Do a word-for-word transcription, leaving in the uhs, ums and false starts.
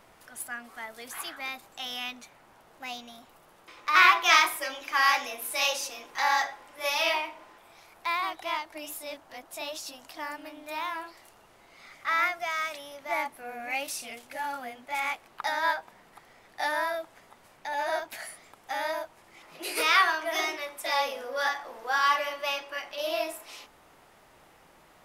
A song by Lucy Beth and Lainey. I got some condensation up there. I got precipitation coming down. I've got evaporation going back up, up, up, up. Now I'm gonna tell you what water vapor is.